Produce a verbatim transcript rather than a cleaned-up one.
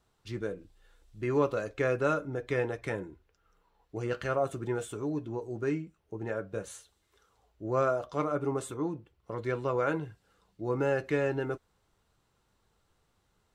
جبال بوضع كاد مكان كان، وهي قراءة ابن مسعود وأبي وابن عباس. وقرأ ابن مسعود رضي الله عنه: وما كان